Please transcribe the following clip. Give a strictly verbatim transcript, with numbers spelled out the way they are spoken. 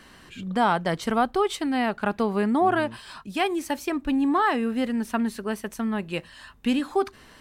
Да, да, червоточины, кротовые норы. Mm-hmm. Я не совсем понимаю, и уверена, со мной согласятся многие, переход